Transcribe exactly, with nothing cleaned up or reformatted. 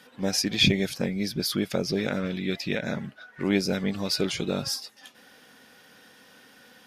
مسیری شگفت‌انگیز به سوی فضای عملیاتی امن روی زمین حاصل شده است.